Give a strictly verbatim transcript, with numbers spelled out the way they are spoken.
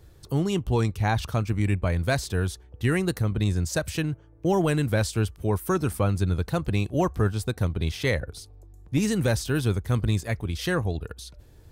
only employing cash contributed by investors during the company's inception or when investors pour further funds into the company or purchase the company's shares. These investors are the company's equity shareholders.